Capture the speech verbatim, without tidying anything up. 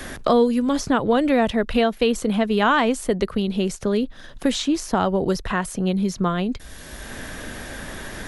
"Oh, you must not wonder at her pale face and heavy eyes," said the queen hastily, for she saw what was passing in his mind.